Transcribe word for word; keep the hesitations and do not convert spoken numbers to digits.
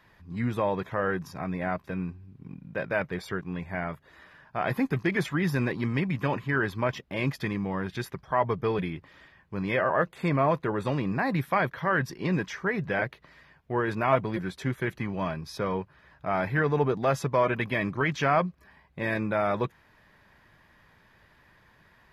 use all the cards on the app, then that, that they certainly have. Uh, I think the biggest reason that you maybe don't hear as much angst anymore is just the probability. When the A R R came out, there was only ninety-five cards in the trade deck, whereas now I believe there's two hundred fifty-one. So uh, hear a little bit less about it. Again, great job, and uh, look